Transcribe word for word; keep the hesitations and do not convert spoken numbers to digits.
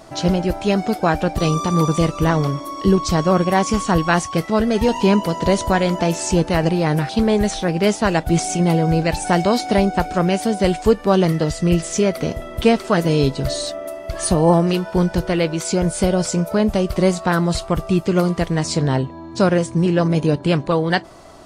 Che medio tiempo cuatro treinta Murder Clown, luchador gracias al básquetbol medio tiempo tres cuarenta y siete Adriana Jiménez regresa a la piscina la Universal dos treinta Promesas del fútbol en dos mil siete, ¿qué fue de ellos? Soomin. Televisión cero cincuenta y tres Vamos por título internacional, Torres Nilo medio tiempo una